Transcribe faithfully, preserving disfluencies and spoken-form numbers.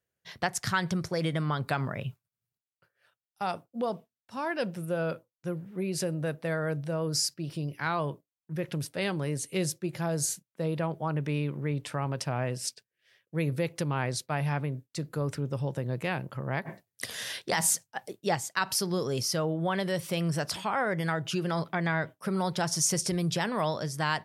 that's contemplated in Montgomery? Uh, well, part of the the reason that there are those speaking out, victims' families, is because they don't want to be re-traumatized, re-victimized by having to go through the whole thing again, correct? Yes. Yes, absolutely. So one of the things that's hard in our juvenile, in our criminal justice system in general is that